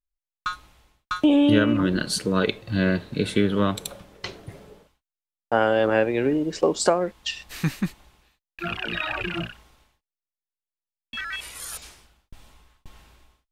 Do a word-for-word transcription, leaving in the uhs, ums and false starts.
Yeah, I'm having that slight uh, issue as well. I'm having a really slow start.